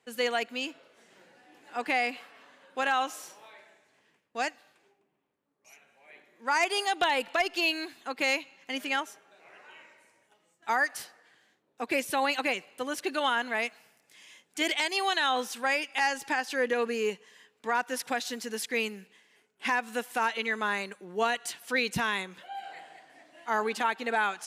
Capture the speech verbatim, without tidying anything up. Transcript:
Because they like me? Okay. What else? What? Riding a bike. Biking. Okay. Anything else? Art. Okay, sewing. Okay, the list could go on, right? Did anyone else, right as Pastor Adobe brought this question to the screen, have the thought in your mind, what free time are we talking about?